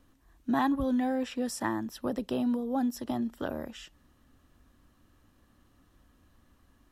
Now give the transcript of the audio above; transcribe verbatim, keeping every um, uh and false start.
Man will nourish your sands, where the game will once again flourish.